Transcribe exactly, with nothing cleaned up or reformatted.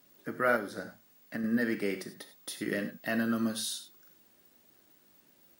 a browser and navigated to an anonymous